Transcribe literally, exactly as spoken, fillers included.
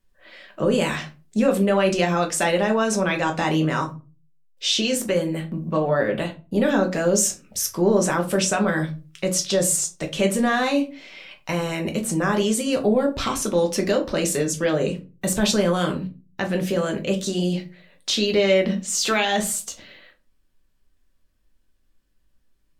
Oh yeah, you have no idea how excited I was when I got that email. She's been bored. You know how it goes. School's out for summer. It's just the kids and I, and it's not easy or possible to go places, really, especially alone. I've been feeling icky, cheated, stressed.